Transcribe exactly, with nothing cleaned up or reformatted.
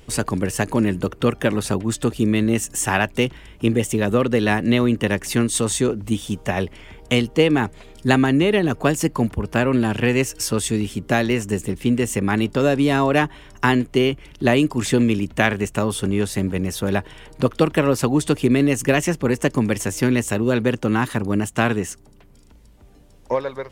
Vamos a conversar con el doctor Carlos Augusto Jiménez Zárate, investigador de la neurointeracción sociodigital. El tema, la manera en la cual se comportaron las redes sociodigitales desde el fin de semana y todavía ahora ante la incursión militar de Estados Unidos en Venezuela. Doctor Carlos Augusto Jiménez, gracias por esta conversación. Les saluda Alberto Nájar. Buenas tardes. Hola Alberto,